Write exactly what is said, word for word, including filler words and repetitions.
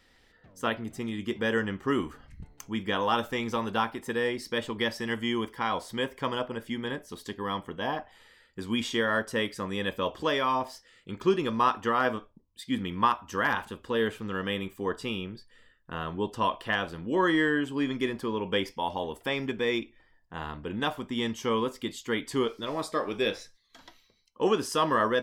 so I can continue to get better and improve. We've got a lot of things on the docket today. Special guest interview with Kyle Smith coming up in a few minutes, so stick around for that as we share our takes on the N F L playoffs, including a mock drive, excuse me, mock draft of players from the remaining four teams. Um, we'll talk Cavs and Warriors. We'll even get into a little baseball Hall of Fame debate. Um, but enough with the intro. Let's get straight to it. And I want to start with this. Over the summer, I read